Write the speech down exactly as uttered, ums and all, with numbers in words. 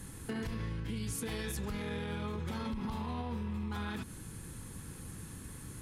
He says, welcome home, my